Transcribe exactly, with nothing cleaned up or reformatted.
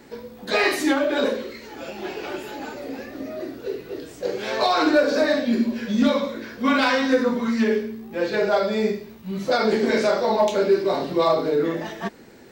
Chrétien, oh, les gens, vous n'avez pas de prier. Mes chers amis, vous savez que ça commence à faire des trois jours avec nous.